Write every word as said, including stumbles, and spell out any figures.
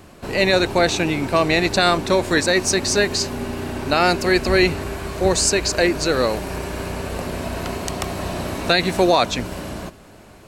Any other question, you can call me anytime. Toll free is eight six six, nine three three, four six eight zero. Thank you for watching.